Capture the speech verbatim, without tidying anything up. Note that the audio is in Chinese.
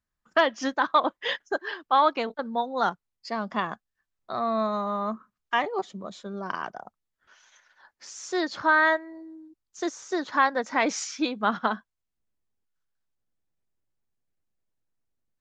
不太知道，把我给问懵了。想想看，嗯，还有什么是辣的？四川是四川的菜系吗？